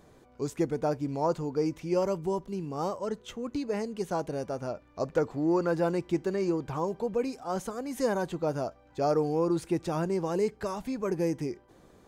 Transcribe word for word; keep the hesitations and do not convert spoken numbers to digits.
उसके पिता की मौत हो गई थी और अब वो अपनी माँ और छोटी बहन के साथ रहता था। अब तक वो न जाने कितने योद्धाओं को बड़ी आसानी से हरा चुका था। चारों ओर उसके चाहने वाले काफी बढ़ गए थे।